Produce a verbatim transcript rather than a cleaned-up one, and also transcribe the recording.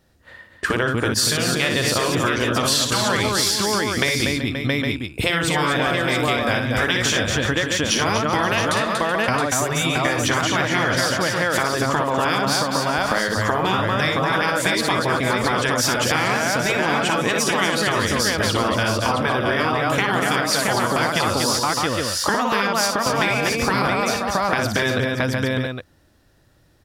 Twitter could soon get its own version of stories. Stories. Maybe. Maybe. Maybe. Here's why I'm making that prediction. Prediction. John Barnett, Barnett, Alex Lee, and Joshua Harris, founded Chroma Labs. Prior to Chroma, they were at Facebook working on projects such as the launch of Instagram Stories, as well as augmented reality camera effects for Oculus. Oculus. Chroma Labs' main product has been has been